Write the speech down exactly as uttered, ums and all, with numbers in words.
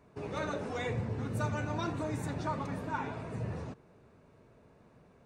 Loro due non sapranno manco essere ciò come stai.